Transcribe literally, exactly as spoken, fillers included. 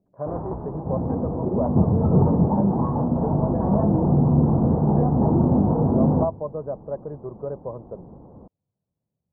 ସ୍ଥାନଟି ସେହି ପର୍ଯ୍ୟଟକଙ୍କୁ ଲମ୍ବା ପଦଯାତ୍ରା କରି ଦୁର୍ଗରେ ପହଞ୍ଚନ୍ତି।